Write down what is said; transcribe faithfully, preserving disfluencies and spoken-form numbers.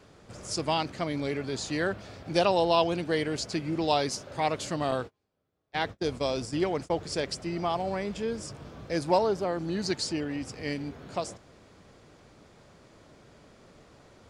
Savant coming later this year, and that'll allow integrators to utilize products from our active uh, Zeo and Focus X D model ranges, as well as our music series in custom